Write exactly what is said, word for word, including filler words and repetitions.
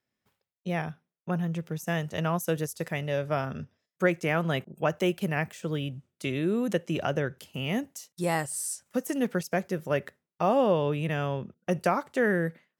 Yeah, one hundred percent. And also just to kind of um, break down like what they can actually do that the other can't. Yes. Puts into perspective like, oh, you know, a doctor